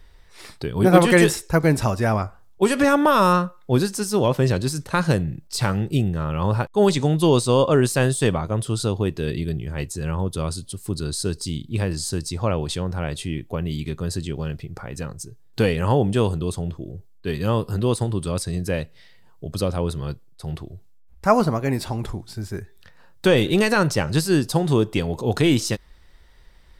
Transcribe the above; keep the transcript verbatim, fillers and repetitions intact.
对，我那他会跟你他会跟你吵架吗？我就被他骂啊！我就这次我要分享，就是他很强硬啊，然后他跟我一起工作的时候，二十三岁吧，刚出社会的一个女孩子，然后主要是负责设计，一开始设计，后来我希望她来去管理一个跟设计有关的品牌这样子。对，然后我们就有很多冲突，对，然后很多的冲突主要呈现在我不知道他为什么要冲突，他为什么要跟你冲突，是不是？对，应该这样讲，就是冲突的点我我可以想